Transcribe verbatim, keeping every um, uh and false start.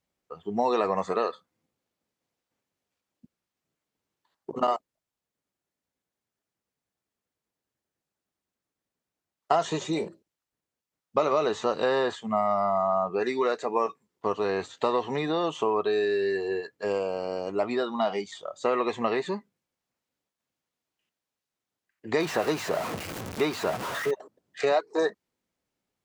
Supongo que la conocerás. Una... Ah, sí, sí. Vale, vale. esa- Es una película hecha por, por Estados Unidos sobre eh, la vida de una geisha. ¿Sabes lo que es una geisha? Geisha, geisha. Geisha. G- G-H-